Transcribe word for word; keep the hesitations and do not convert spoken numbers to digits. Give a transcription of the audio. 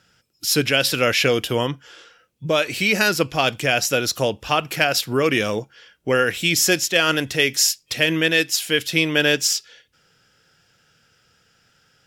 suggested our show to him. But he has a podcast that is called Podcast Rodeo, where he sits down and takes ten minutes, fifteen minutes